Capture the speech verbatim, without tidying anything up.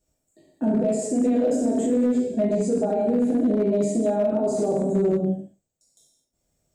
Am besten wäre es natürlich, wenn diese Beihilfen in den nächsten Jahren auslaufen würden.